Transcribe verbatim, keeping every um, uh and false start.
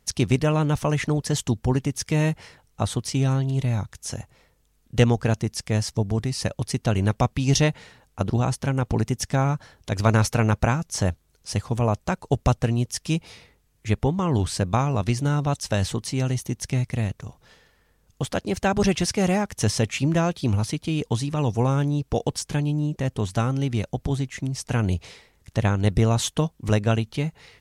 vydala na falešnou cestu politické a sociální reakce. Demokratické svobody se ocitaly na papíře a druhá strana politická, takzvaná strana práce, se chovala tak opatrnicky, že pomalu se bála vyznávat své socialistické krédo. Ostatně v táboře české reakce se čím dál tím hlasitěji ozývalo volání po odstranění této zdánlivě opoziční strany, která nebyla sto v legalitě,